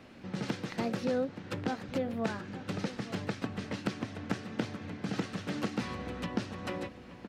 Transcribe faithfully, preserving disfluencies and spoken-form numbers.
Radio Porte-Voix.